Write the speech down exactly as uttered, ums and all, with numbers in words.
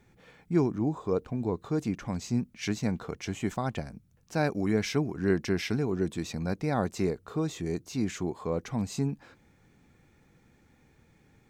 又如何通过科技创新实现可持续发展？在五月十五日至十六日举行的第二届科学技术和创新